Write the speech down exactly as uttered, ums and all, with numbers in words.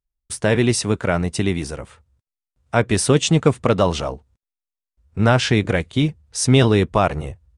уставились в экраны телевизоров. А Песочников продолжал. Наши игроки, смелые парни,